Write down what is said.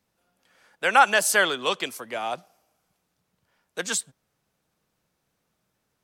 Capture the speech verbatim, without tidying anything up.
They're not necessarily looking for God. They're just